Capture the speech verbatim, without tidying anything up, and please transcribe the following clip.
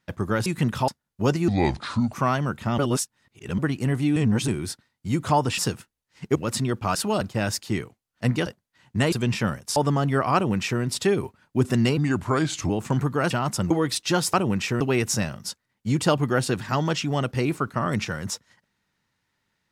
a progressive you can call. Whether you love true crime or comedy, hit a pretty interview in News, you call the Shiv. It what's in your podcast queue. And get it. Native Insurance. Call them on your auto insurance too, with the Name Your Price tool from Progressive. Johnson, who works just auto insurance the way it sounds. You tell Progressive how much you want to pay for car insurance.